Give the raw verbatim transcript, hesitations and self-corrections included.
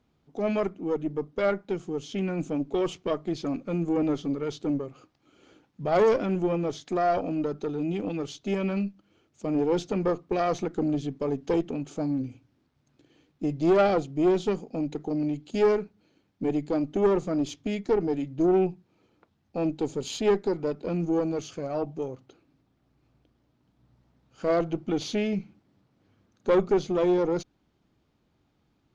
bekommerd oor die beperkte voorsiening van kospakkies aan inwoners in Rustenburg. Baie inwoners kla omdat hulle nie ondersteuning van die Rustenburg plaaslike munisipaliteit ontvang nie. Die D A is besig om te kommunikeer met die kantoor van die speaker met die doel om te verseker dat inwoners gehelp word. Gert Du Plessis, caucusleier